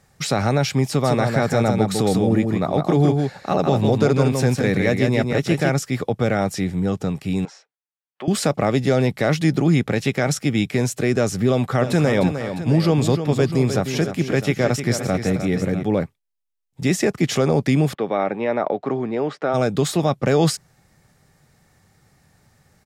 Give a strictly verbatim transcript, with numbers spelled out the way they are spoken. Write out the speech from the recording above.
Už sa Hana Šmicová nachádza na boxovom úriku na okruhu alebo v modernom centre riadenia pretekárskych operácií v Milton Keynes. Tu sa pravidelne každý druhý pretekársky víkend strieda s Willom Cartenayom, mužom zodpovedným za všetky pretekárske stratégie v Red Bulle. Desiatky členov tímu v továrni a na okruhu neustále doslova preos